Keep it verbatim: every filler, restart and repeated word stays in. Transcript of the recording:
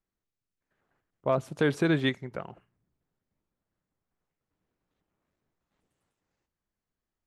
Passa a terceira dica, então.